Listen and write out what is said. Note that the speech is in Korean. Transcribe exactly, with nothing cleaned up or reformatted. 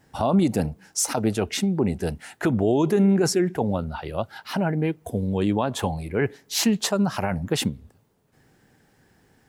범이든 사회적 신분이든 그 모든 것을 동원하여 하나님의 공의와 정의를 실천하라는 것입니다.